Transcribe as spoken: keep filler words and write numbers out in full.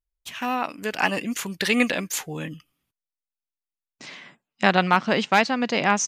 Ja, wird eine Impfung dringend empfohlen. Ja, dann mache ich weiter mit der ersten